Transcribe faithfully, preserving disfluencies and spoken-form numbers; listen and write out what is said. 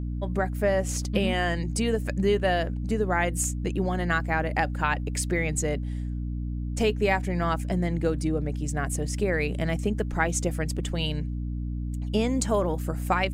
breakfast mm-hmm. and do the do the do the rides that you want to knock out at Epcot, experience it, take the afternoon off, and then go do a Mickey's Not So Scary. And I think the price difference between in total for five